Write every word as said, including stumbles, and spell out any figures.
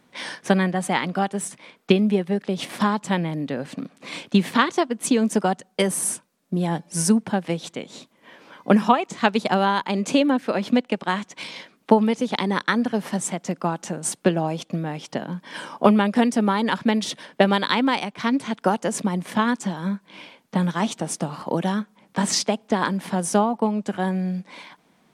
sondern dass er ein Gott ist, den wir wirklich Vater nennen dürfen. Die Vaterbeziehung zu Gott ist mir super wichtig. Und heute habe ich aber ein Thema für euch mitgebracht, womit ich eine andere Facette Gottes beleuchten möchte. Und man könnte meinen, ach Mensch, wenn man einmal erkannt hat, Gott ist mein Vater, dann reicht das doch, oder? Was steckt da an Versorgung drin,